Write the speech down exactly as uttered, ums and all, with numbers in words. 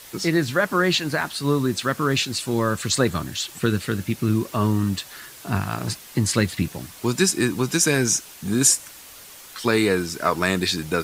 It is reparations. Absolutely. It's reparations for, for slave owners, for the, for the people who owned uh, enslaved people. Was this, was this as, did this play as outlandish as it does